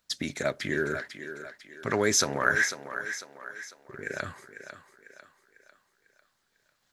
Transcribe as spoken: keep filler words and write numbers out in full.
Speak up. You're put away somewhere. You know.